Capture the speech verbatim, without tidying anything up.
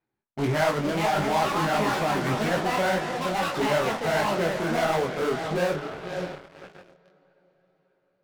We have an inline walker now, we're trying to do sample packs. We have a pack tester now with Earth Smith.